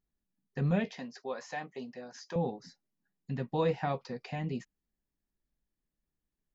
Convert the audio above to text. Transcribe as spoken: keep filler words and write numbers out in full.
The merchants were assembling their stores, and the boy helped Candy.